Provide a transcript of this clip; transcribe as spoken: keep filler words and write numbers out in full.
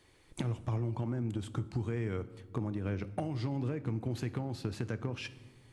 Alors parlons quand même de ce que pourrait, euh, comment dirais-je, engendrer comme conséquence cet accord